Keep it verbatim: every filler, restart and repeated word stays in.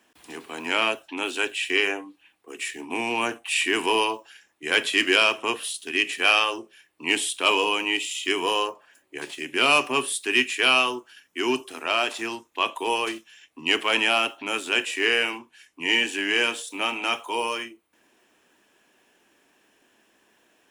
Непонятно зачем, почему, отчего я тебя повстречал ни с того ни с сего. Я тебя повстречал и утратил покой. Непонятно зачем, неизвестно на кой.